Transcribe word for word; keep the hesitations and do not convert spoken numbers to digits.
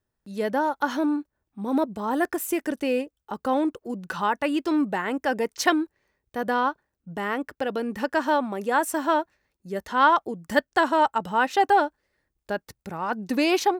यदा अहं मम बालकस्य कृते अकौण्ट् उद्घाटयितुं ब्याङ्क् अगच्छं तदा ब्याङ्क्प्रबन्धकः मया सह यथा उद्धतः अभाषत तत् प्राद्वेषम्।